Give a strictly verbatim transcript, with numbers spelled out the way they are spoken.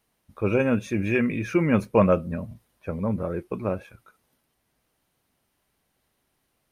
"Korzeniąc się w ziemi i szumiąc ponad nią, ciągną dalej Podlasiak."